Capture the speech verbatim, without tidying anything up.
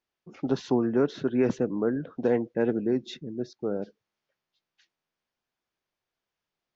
The soldiers reassembled the entire village in the square.